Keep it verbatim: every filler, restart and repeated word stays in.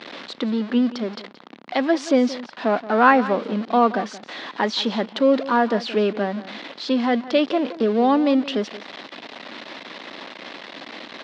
to be greeted. Ever since her arrival in August, as she had told Aldous Raeburn, she had taken a warm interest